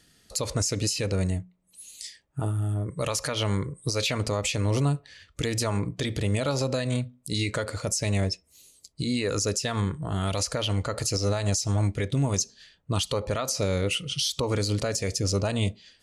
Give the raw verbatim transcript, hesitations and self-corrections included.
на собеседование. Расскажем, зачем это вообще нужно, приведем три примера заданий и как их оценивать, и затем расскажем, как эти задания самому придумывать, на что опираться, что в результате этих заданий